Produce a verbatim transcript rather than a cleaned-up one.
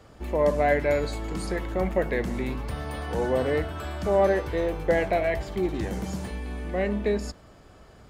for riders to sit comfortably over it for a better experience. Mantis